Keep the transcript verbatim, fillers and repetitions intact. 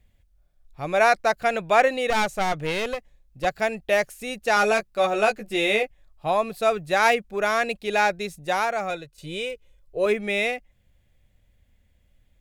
हमरा तखन बड़ निराशा भेल जखन टैक्सी चालक कहलक जे हमसभ जाहि पुरान किला दिस जा रहल छी ओहिमे